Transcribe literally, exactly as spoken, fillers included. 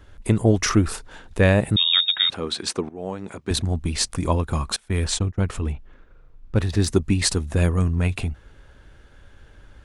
In all truth, there in the Lurtos is the roaring, abysmal beast the oligarchs fear so dreadfully, but it is the beast of their own making.